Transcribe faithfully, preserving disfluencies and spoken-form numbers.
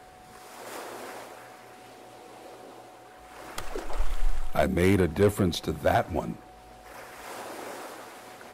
I made a difference to that one.